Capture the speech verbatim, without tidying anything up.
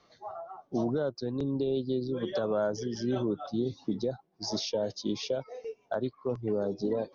ubwato n'indege z'ubutabazi zihutiye kujya kuzishakisha ariko ntibagira